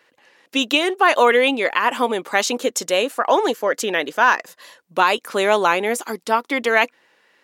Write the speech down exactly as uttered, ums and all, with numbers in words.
Begin by ordering your at-home impression kit today for only fourteen ninety-five. Byte clear aligners are doctor direct.